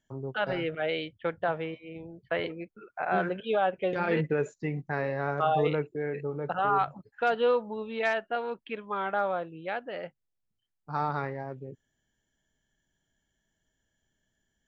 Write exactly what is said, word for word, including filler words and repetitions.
हम लोग का। अरे भाई छोटा भीम सही, बिल्कुल अलग ही बात कर क्या तुमने। इंटरेस्टिंग था यार, भाई ढोलक हाँ, ढोलकपुर। उसका जो मूवी आया था वो किरमाड़ा वाली याद है? हाँ हाँ याद है।